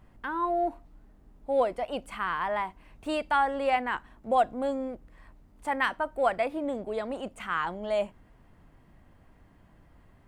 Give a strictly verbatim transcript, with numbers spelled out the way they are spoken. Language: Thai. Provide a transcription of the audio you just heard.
เอ้าโหยจะอิจฉาอะไรทีตอนเรียนอ่ะบทมึงชนะประกวดได้ที่หนึ่งกูยังไม่อิจฉามึงเลย